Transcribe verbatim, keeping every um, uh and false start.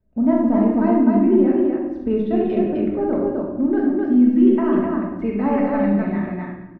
ᱚᱱᱟ ᱥᱟᱭ-ᱯᱷᱟᱭ ᱢᱩᱵᱷᱤ ᱨᱮᱭᱟᱜ special effect ᱠᱚᱫᱚ ᱱᱩᱱᱟᱹᱜ ᱪᱤᱡᱤ ᱟᱨ ᱥᱮᱫᱟᱭ ᱛᱟᱦᱮᱸ ᱠᱟᱱᱟ᱾